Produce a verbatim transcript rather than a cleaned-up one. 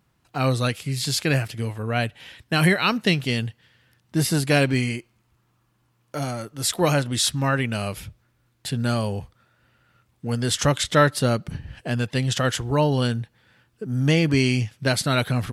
I was like, he's just going to have to go for a ride. Now here I'm thinking this has got to be, uh, the squirrel has to be smart enough to know when this truck starts up and the thing starts rolling, maybe that's not a comfortable